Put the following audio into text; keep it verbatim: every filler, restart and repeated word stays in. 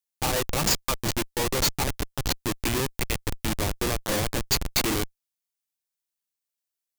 Además, participó dos años consecutivos en el Festival de la Nueva Canción chilena.